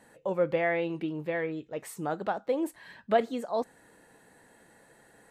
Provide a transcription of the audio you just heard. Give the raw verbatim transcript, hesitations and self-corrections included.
overbearing, being very like smug about things, but he's also